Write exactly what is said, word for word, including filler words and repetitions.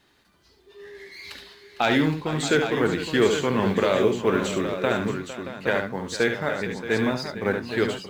Hay un consejo religioso nombrado por el sultán que aconseja en temas religiosos.